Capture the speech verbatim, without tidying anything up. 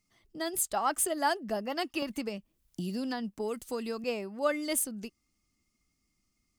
ನನ್ ಸ್ಟಾಕ್ಸೆಲ್ಲ ಗಗನಕ್ಕೇರ್ತಿವೆ! ಇದು ನನ್ ಪೋರ್ಟ್‌ಫೋಲಿಯೊಗೆ ಒಳ್ಳೆ ಸುದ್ದಿ.